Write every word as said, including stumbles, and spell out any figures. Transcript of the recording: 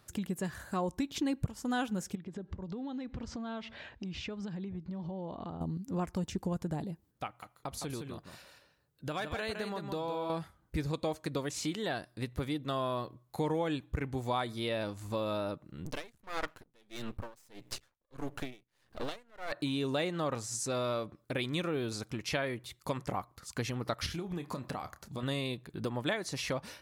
Наскільки це хаотичний персонаж, наскільки це продуманий персонаж, і що взагалі від нього а, варто очікувати далі? Так, абсолютно. абсолютно. Давай, Давай перейдемо, перейдемо до підготовки до весілля. Відповідно, король прибуває в Дрейфмарк, де він просить руки Лейнора, і Лейнор з Рейнірою заключають контракт, скажімо так, шлюбний контракт. Вони домовляються, що